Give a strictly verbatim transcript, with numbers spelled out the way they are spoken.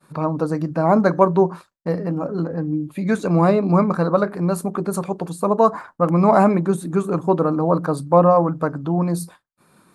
طبعا ممتازة جدا. عندك برضو آه، ال- ال- ال- في جزء مهم مهم، خلي بالك الناس ممكن تنسى تحطه في السلطة، رغم ان هو اهم جزء، جزء الخضرة اللي هو الكزبرة والبقدونس.